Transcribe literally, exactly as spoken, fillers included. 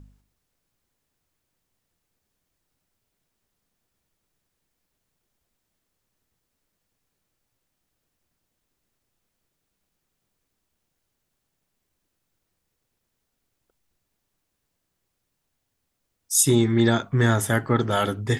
Sí, mira, me hace acordar de